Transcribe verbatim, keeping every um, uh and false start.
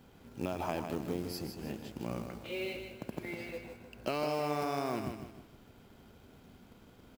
Not hyper basic pitch mode. Um